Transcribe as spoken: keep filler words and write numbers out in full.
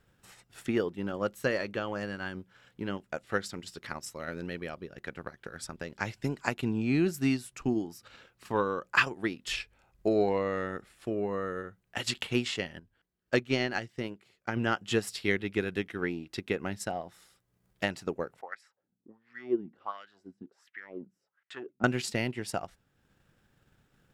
field. You know, let's say I go in and I'm, you know, at first I'm just a counselor, and then maybe I'll be like a director or something. I think I can use these tools for outreach or for education. Again, I think I'm not just here to get a degree to get myself into the workforce. Really, college is this experience to understand yourself.